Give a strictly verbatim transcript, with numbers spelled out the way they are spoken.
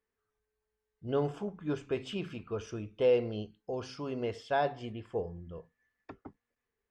Non fu più specifico sui temi o sui messaggi di fondo.